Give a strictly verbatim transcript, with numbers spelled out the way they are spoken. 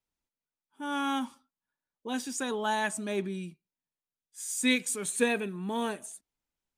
huh, let's just say last maybe six or seven months,